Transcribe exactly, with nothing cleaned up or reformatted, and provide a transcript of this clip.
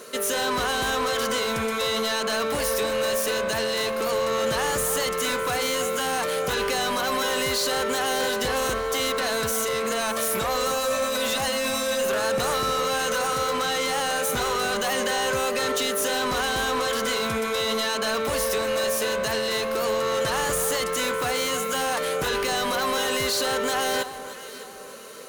Мама, жди меня, да пусть уносит далеко нас эти поезда. Только мама лишь одна ждет тебя всегда. Снова уезжаю из родного дома я, снова вдаль дорога мчится. Мама, жди меня, да пусть уносит далеко нас эти поезда. Только мама лишь одна.